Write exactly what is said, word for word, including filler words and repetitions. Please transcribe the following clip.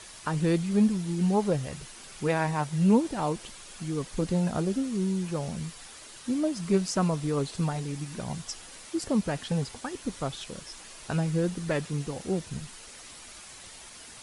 I heard you in the room overhead, where I have no doubt you were putting a little rouge on. You must give some of yours to my Lady Gaunt, whose complexion is quite preposterous, and I heard the bedroom door open.